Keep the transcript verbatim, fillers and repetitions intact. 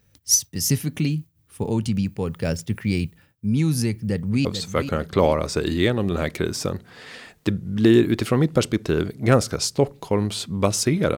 specifically for O T B Podcast to create music that we... för att kunna klara sig igenom den här krisen. Det blir utifrån mitt perspektiv ganska Stockholmsbaserat.